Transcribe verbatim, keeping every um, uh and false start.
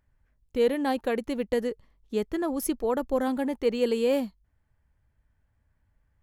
தெரு நாய் கடித்து விட்டது. எத்தன ஊசி போடப் போறாங்கன்னு தெரியலையே.